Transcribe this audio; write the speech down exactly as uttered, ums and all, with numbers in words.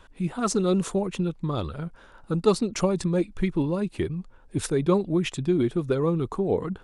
He has an unfortunate manner, and doesn't try to make people like him if they don't wish to do it of their own accord.